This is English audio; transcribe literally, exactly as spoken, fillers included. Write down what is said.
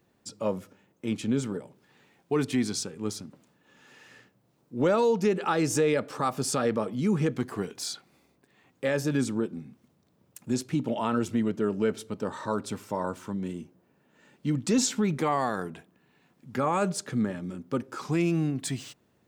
of ancient Israel. What does Jesus say? Listen. Well did Isaiah prophesy about you hypocrites, as it is written, this people honors me with their lips, but their hearts are far from me. You disregard God's commandment, but cling to